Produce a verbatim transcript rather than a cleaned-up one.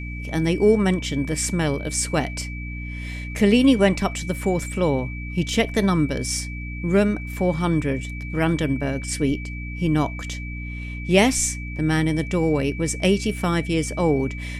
and they all mentioned the smell of sweat. Collini went up to the fourth floor. He checked the numbers. Room four hundred, the Brandenburg suite. He knocked. Yes, the man in the doorway was eighty-five years old,